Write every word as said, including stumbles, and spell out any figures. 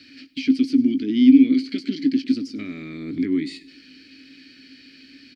що це все буде. І, ну, розкажи кілька за це. А, дивись.